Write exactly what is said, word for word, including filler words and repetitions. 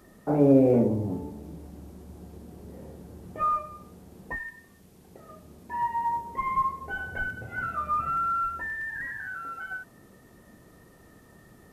Amin.